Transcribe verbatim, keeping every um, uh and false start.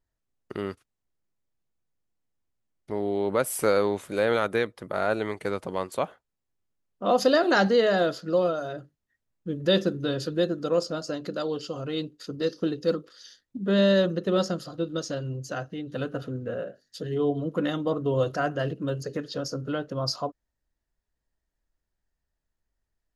مم. وبس وفي الأيام العادية بتبقى أقل من كده طبعا، صح؟ اه في الايام العاديه، في اللي هو في بدايه الد- في بدايه الدراسه مثلا كده، اول شهرين في بدايه كل ترم، ب- بتبقى مثلا في حدود مثلا ساعتين ثلاثه في ال- في اليوم. ممكن ايام برضو تعدي عليك ما تذاكرش، مثلا طلعت مع اصحابك